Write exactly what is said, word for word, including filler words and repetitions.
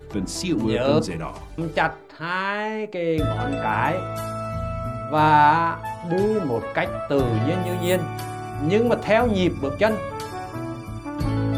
Phần siêu vừa dễ đó. Chặt hai cái ngón cái và đi một cách tự nhiên như nhiên, nhưng mà theo nhịp bước chân.